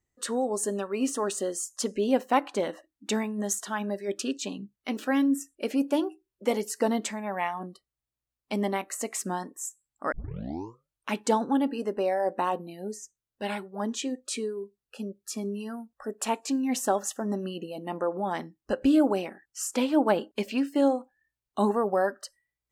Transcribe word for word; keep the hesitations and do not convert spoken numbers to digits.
tools and the resources to be effective during this time of your teaching. And friends, if you think that it's going to turn around in the next six months, or I don't want to be the bearer of bad news, but I want you to continue protecting yourselves from the media, number one, but be aware, stay awake. If you feel overworked,